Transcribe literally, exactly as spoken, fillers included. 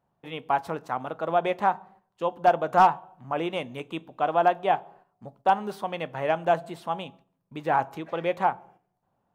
એની પાછળ ચામર કરવા બેઠા ચોપદાર બધા મળીને નેકી પુકારવા લાગ્યા. મુક્તાનંદ સ્વામી ને ભાઈરામદાસજી સ્વામી બીજા હાથી ઉપર બેઠા.